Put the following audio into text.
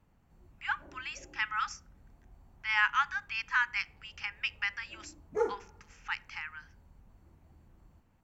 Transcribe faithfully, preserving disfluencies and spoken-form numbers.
Beyond police cameras, there are other data that we can make better use of to fight terror.